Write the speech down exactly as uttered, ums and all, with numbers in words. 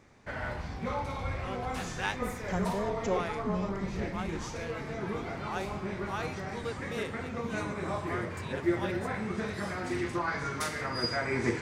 Thunder joked me. I, I, I will admit, if you are Tina White.